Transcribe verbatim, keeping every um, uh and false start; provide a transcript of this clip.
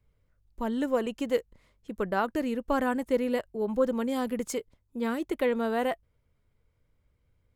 பல்லு வலிக்குது, இப்ப டாக்டர் இருப்பாரான்னு தெரியல, ஒன்பது மணி ஆகிடுச்சு, ஞாயித்துக்கிழமை வேற.